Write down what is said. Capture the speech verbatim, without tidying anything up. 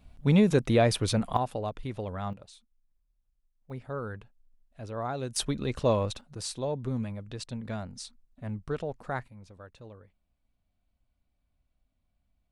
We knew that the ice was an awful upheaval around us. We heard, as our eyelids sweetly closed, the slow booming of distant guns and brittle crackings of artillery.